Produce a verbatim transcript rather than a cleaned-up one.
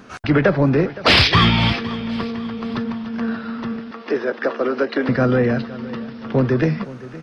कि बेटा फोन दे। इज्जत का फलूदा क्यों निकाल रहे यार, फोन दे दे।